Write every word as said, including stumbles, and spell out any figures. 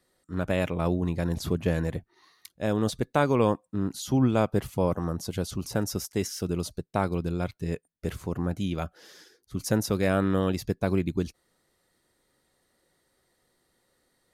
una perla unica nel suo genere. È uno spettacolo mh, sulla performance, cioè sul senso stesso dello spettacolo, dell'arte performativa, sul senso che hanno gli spettacoli di quel